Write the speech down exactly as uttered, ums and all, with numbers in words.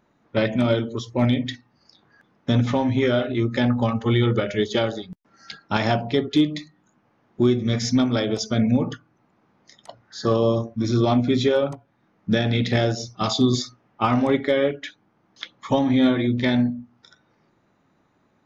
Right now I will postpone it. Then from here you can control your battery charging. I have kept it with maximum lifespan mode. So this is one feature. Then it has ASUS Armoury Carrot. From here you can